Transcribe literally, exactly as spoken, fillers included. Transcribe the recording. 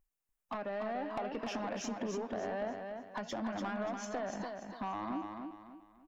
آره حالا که به شما رسید دروغه، پس جان من راسته ها؟